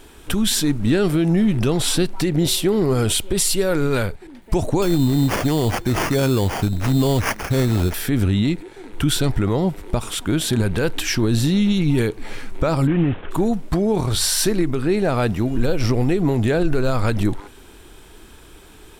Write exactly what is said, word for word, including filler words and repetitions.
tous et bienvenue dans cette émission spéciale. Pourquoi une émission spéciale en ce dimanche treize février ? Tout simplement parce que c'est la date choisie par l'UNESCO pour célébrer la radio, la journée mondiale de la radio.